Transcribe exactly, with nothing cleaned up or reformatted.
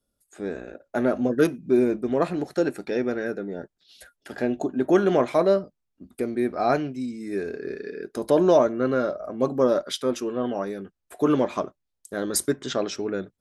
فانا مريت ب- بمراحل مختلفه كأي بني ادم يعني. فكان كل- لكل مرحله كان بيبقى عندي آه، تطلع ان انا اما اكبر اشتغل شغلانه معينه في كل مرحله. يعني ما ثبتش على شغلانه.